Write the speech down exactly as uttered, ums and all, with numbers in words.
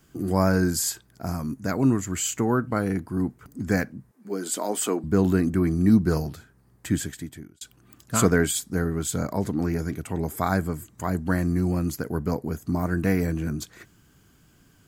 was, um, that one was restored by a group that was also building, doing new build two sixty-twos. Huh. So there's there was uh, ultimately, I think, a total of five of five brand new ones that were built with modern day engines.